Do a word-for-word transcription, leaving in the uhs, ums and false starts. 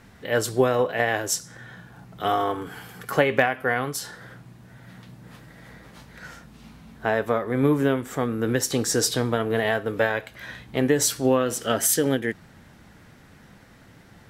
as well as um, clay backgrounds. I've uh, removed them from the misting system, but I'm going to add them back. And this was a cylinder.